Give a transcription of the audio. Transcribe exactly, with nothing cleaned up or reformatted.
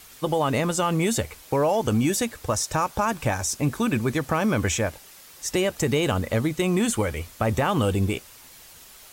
Available on Amazon Music for all the music plus top podcasts included with your Prime membership. Stay up to date on everything newsworthy by downloading the